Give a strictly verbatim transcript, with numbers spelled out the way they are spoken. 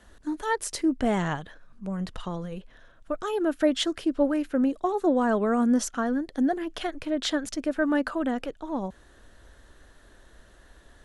"Now that's too bad," mourned Polly, "for I am afraid she'll keep away from me all the while we're on this island, and then I can't get a chance to give her my kodak at all."